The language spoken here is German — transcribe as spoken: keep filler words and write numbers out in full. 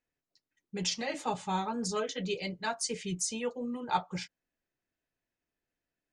Mit Schnellverfahren sollte die Entnazifizierung nun abgeschlossen werden.